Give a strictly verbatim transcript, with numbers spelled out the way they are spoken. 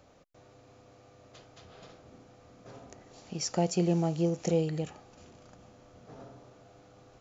искатели могил трейлер